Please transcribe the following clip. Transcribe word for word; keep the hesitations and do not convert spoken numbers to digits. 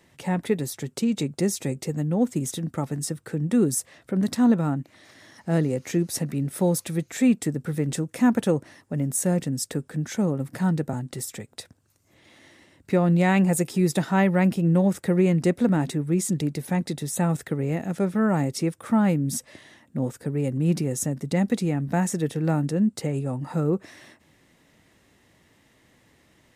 captured a strategic district in the northeastern province of Kunduz from the Taliban. Earlier, troops had been forced to retreat to the provincial capital when insurgents took control of Kandabad district. Pyongyang has accused a high-ranking North Korean diplomat who recently defected to South Korea of a variety of crimes. North Korean media said the deputy ambassador to London, Tae Yong-ho,